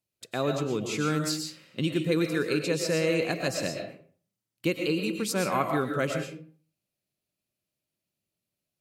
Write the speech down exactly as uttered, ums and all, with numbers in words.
eligible insurance, and you can pay with your H S A, F S A. Get eighty percent off your impression.